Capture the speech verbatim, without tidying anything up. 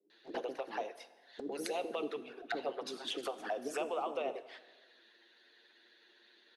حضرتها في حياتي، والذهاب برضه من أحلى الماتشات اللي شُفتها في حياتي، الذهاب والعودة يعني